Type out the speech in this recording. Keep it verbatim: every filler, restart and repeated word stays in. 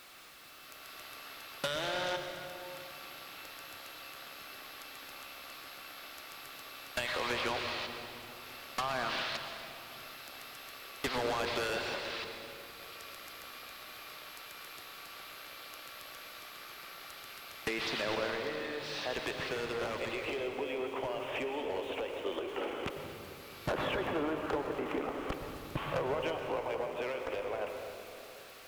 Tango visual. I am. Even wide berth. Need to know where it is. Head a bit further out. Nuclear, will you require fuel or straight to the loop? Uh, straight to the loop, go for nuclear. Uh, Roger, runway one zero, clear to land.